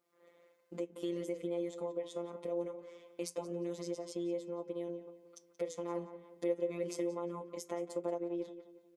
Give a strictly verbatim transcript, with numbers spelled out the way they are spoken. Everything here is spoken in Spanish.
de qué les define a ellos como persona, pero bueno, esto no sé si es así, es una opinión personal, pero creo que el ser humano está hecho para vivir